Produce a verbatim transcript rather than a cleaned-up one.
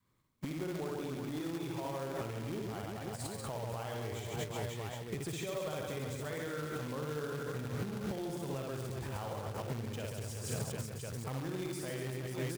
We've been working really hard on a new podcast called Violation. It's a show about James Rader, a murderer, and who pulls the levers of power up in the justice system. I'm really excited.